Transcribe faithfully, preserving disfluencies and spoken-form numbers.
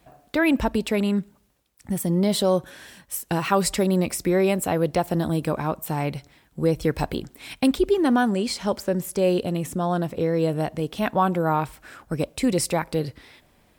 during puppy training, this initial uh, house training experience, I would definitely go outside with your puppy. And keeping them on leash helps them stay in a small enough area that they can't wander off or get too distracted